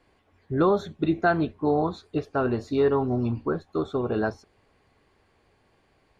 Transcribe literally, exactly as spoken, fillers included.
Los británicos establecieron un impuesto sobre la sal.